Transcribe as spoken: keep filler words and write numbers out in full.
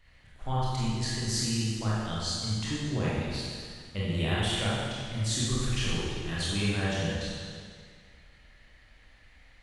Quantity is conceived by us in two ways, in the abstract and superficially as we imagine it.